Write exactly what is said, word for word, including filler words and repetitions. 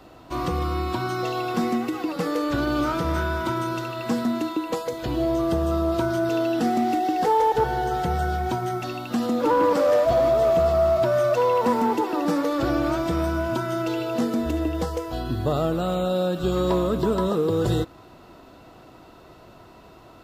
बाळा जो जो रे